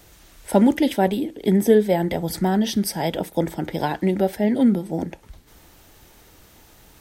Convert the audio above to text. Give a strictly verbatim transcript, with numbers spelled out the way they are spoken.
Vermutlich war die Insel während der osmanischen Zeit aufgrund von Piratenüberfällen unbewohnt.